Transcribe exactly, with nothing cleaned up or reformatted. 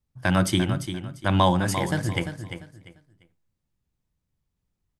Và nó chín và màu nó sẽ rất là đẹp.